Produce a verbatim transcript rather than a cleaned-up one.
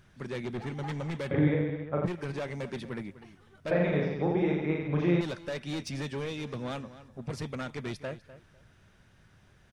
पड़ जाएगी, फिर मम्मी मम्मी बैठी हुई है और फिर घर जाके मेरे पीछे पड़ेगी। पर एनीवेज वो भी एक, एक मुझे ये लगता है कि ये चीजें जो है ये भगवान ऊपर से बना के भेजता है।